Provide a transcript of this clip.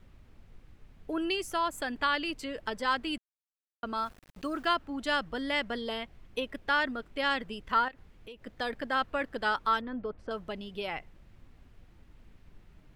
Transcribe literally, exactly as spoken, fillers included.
उन्नी सौ संताली च अजादी थमां दुर्गा पूजा बल्लै बल्लै इक धार्मक तेहार दी थाह्‌र इक तड़कता भड़कदा आनंदोत्सव बनी गेआ ऐ।